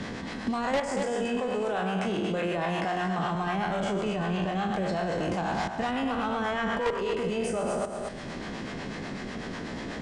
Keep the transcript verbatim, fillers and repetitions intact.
महाराजा सदरुद्दीन को दो रानी थी। बड़ी रानी का नाम महामाया और छोटी रानी का नाम प्रजावती था। रानी महामाया को एक दिन